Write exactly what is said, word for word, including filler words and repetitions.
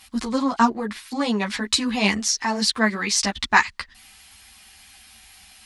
With a little outward fling of her two hands, Alice Greggory stepped back.